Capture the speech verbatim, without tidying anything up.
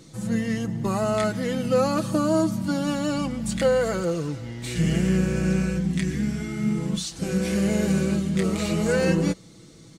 Everybody loves them. Tell me, can you stand up?